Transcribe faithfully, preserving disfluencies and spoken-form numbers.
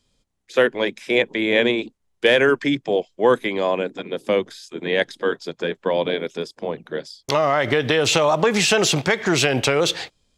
certainly can't be any better people working on it than the folks and the experts that they've brought in at this point, Chris. All right, good deal. So I believe you sent us some pictures in to us.